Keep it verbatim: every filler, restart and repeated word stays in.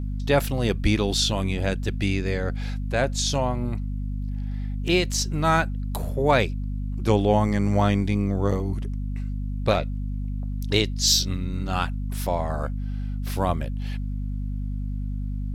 definitely a Beatles song, You Had to Be There. That song, it's not quite The Long and Winding Road, but it's not far from it.